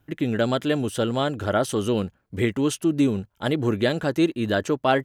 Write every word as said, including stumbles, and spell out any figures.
किंगडमांतले मुसलमान घरां सजोवन, भेटवस्तू दिवन आनी भुरग्यांखातीर ईदाच्यो पार्टी